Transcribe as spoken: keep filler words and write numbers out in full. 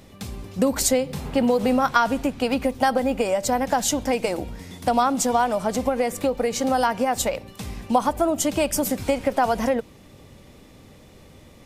દુઃખ છે કે મોરબીમાં આવી તે કેવી ઘટના બની ગઈ, અચાનક આ શું થઈ ગયું? તમામ જવાનો હજુ પણ રેસ્ક્યુ ઓપરેશનમાં લાગ્યા છે. મહત્વનું છે કે એકસો સિત્તેર કરતા વધારે